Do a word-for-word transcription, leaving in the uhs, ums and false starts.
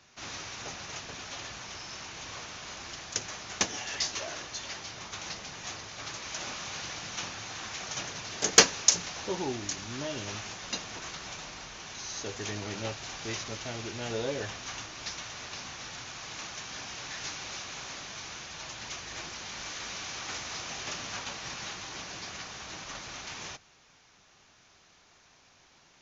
Oh man, sucker didn't wait enough, waste no time getting out of there.